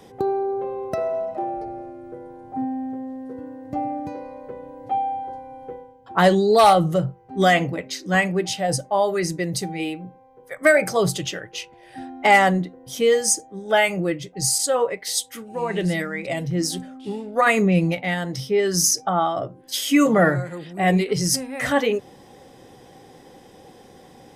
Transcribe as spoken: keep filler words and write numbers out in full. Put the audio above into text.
I love language. Language has always been to me very close to church. And his language is so extraordinary, and his rhyming and his uh, humor and his cutting.